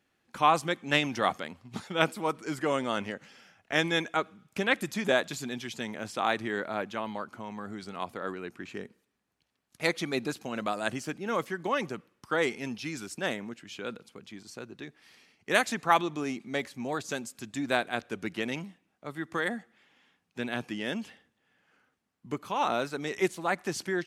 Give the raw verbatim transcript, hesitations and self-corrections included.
Cosmic name dropping. That's what is going on here. And then uh, connected to that, just an interesting aside here, uh, John Mark Comer, who's an author I really appreciate, he actually made this point about that. He said, you know, if you're going to pray in Jesus' name, which we should, that's what Jesus said to do, it actually probably makes more sense to do that at the beginning of your prayer than at the end. Because, I mean, it's like the spiritual